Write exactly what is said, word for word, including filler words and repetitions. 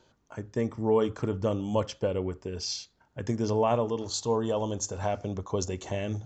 I think Roy could have done much better with this. I think there's a lot of little story elements that happen because they can.